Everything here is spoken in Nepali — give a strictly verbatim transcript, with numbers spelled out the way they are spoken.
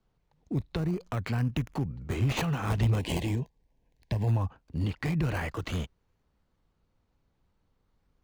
उत्तरी अटलान्टिकको भीषण आँधीमा घेरियो तब म निकै डराएको थिएँ।